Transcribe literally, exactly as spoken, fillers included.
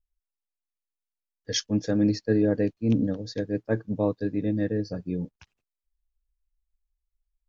Hezkuntza Ministerioarekin negoziaketak ba ote diren ere ez dakigu.